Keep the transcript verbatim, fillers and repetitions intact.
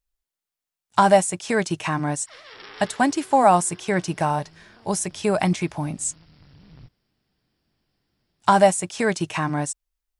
Are there security cameras, a twenty-four hour security guard, or secure entry points? Are there security cameras,